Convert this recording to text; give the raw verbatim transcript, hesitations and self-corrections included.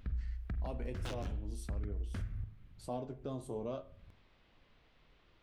Abi etrafımızı sarıyoruz. Sardıktan sonra